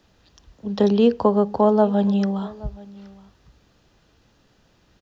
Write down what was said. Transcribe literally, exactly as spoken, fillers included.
удали кока кола ванила